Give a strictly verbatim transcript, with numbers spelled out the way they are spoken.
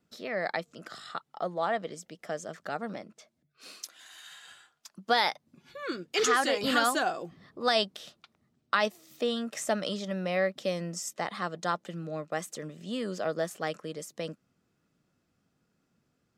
here, I think a lot of it is because of government. But hmm, interesting. How, do, you how know, so? Like, I think some Asian Americans that have adopted more Western views are less likely to spank